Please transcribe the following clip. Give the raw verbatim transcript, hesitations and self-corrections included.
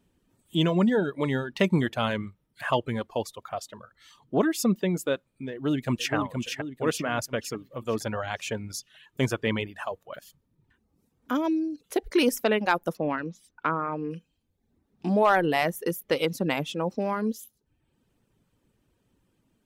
You know, when you're when you're taking your time helping a postal customer, what are some things that, that really become challenging? Really what are some aspects of, of those interactions, things that they may need help with? Um, typically, it's filling out the forms. Um, more or less, it's the international forms.